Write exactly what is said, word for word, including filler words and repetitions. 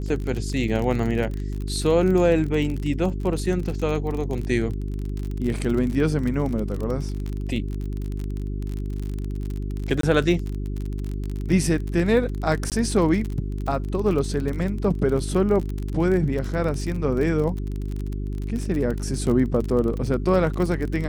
se persiga. Bueno, mira, solo el veintidós por ciento está de acuerdo contigo. Y es que el veintidós es mi número, ¿te acuerdas? Sí. ¿Qué te sale a ti? Dice, tener acceso V I P a todos los elementos, pero solo puedes viajar haciendo dedo. ¿Qué sería acceso V I P a todos los? O sea, todas las cosas que tenga.